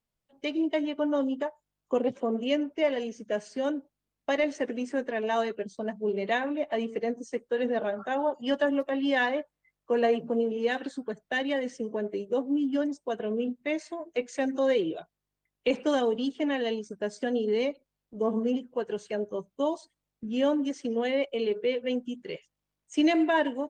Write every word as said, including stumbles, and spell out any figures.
técnicas y económicas correspondiente a la licitación para el servicio de traslado de personas vulnerables a diferentes sectores de Rancagua y otras localidades, con la disponibilidad presupuestaria de cincuenta y dos millones cuatro mil pesos exento de I V A. Esto da origen a la licitación I D dos mil cuatrocientos dos guión diecinueve L P veintitrés. Sin embargo,